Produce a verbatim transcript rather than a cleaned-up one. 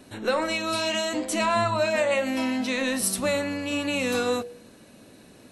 Lonely wooden tower, and just when you knew